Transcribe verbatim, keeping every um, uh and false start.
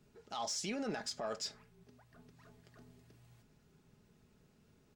I'll see you in the next part.